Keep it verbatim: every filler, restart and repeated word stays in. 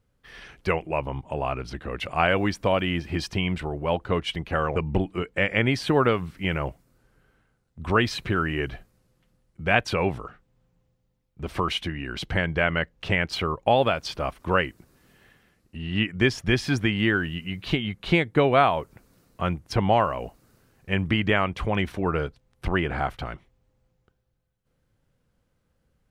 don't love him a lot as a coach. I always thought he, his teams were well coached in Carolina. The, any sort of, you know, grace period, that's over. The first two years, pandemic, cancer, all that stuff, great. You, this this is the year you, you can't you can't go out on tomorrow and be down twenty-four to three at halftime.